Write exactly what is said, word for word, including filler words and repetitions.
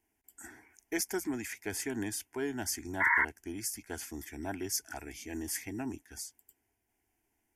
Estas modificaciones pueden asignar características funcionales a regiones genómicas.